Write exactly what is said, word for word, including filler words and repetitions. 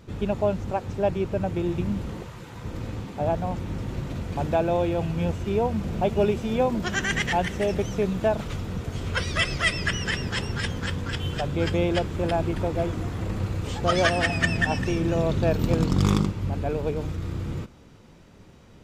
kino-construct sila dito na building. Ayan o, Mandaluyong Museum, ay Coliseum and Civic Center. Nag-develop sila dito guys. So yung Asilo Circle, Mandaluyong.